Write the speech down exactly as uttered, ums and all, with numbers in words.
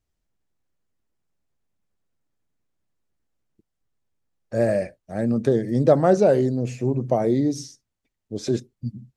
É, aí não tem, ainda mais aí no sul do país, vocês